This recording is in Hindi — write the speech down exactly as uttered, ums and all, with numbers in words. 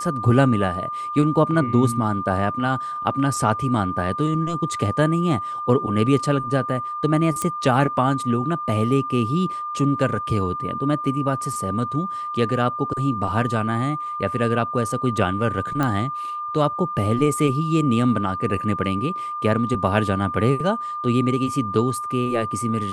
साथ घुला मिला है, ये उनको अपना दोस्त हम्म। मानता है, अपना अपना साथी मानता है, तो उन्हें कुछ कहता नहीं है और उन्हें भी अच्छा लग जाता है। तो मैंने ऐसे चार पांच लोग ना पहले के ही चुन कर रखे होते हैं। तो मैं तेरी बात से सहमत हूँ कि अगर आपको कहीं बाहर जाना है या फिर अगर आपको ऐसा कोई जानवर रखना है तो आपको पहले से ही ये नियम बना के रखने पड़ेंगे कि यार मुझे बाहर जाना पड़ेगा तो ये मेरे किसी दोस्त के या किसी मेरे